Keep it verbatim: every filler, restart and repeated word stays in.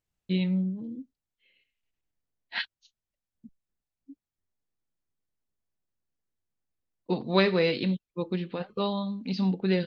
Et hum, oh, ouais, ouais, ils mangent beaucoup du poisson, ils ont beaucoup de